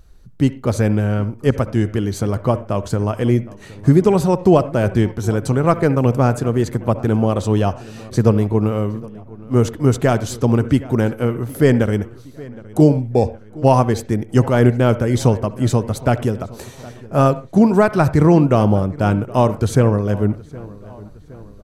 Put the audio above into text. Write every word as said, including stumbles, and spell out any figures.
pikkasen epätyypillisellä kattauksella, eli hyvin tuollaisella tuottajatyyppisellä, että se oli rakentanut, että vähän, että siinä on viisikymmentä wattinen marsu, ja sitten on niin kuin, myös, myös käytössä tuommoinen pikkuinen Fenderin kombo-vahvistin, joka ei nyt näytä isolta, isolta stackilta. Uh, kun Ratt lähti rundaamaan tämän Out of the Cellar-levyn,